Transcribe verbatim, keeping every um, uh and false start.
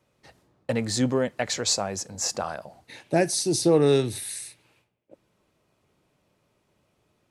An exuberant exercise in style. That's the sort of